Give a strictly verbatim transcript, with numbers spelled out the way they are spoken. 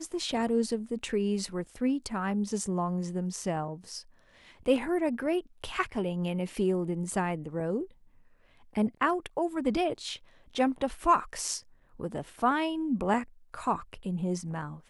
the shadows of the trees were three times as long as themselves. They heard a great cackling in a field inside the road, and out over the ditch jumped a fox with a fine black cock in his mouth.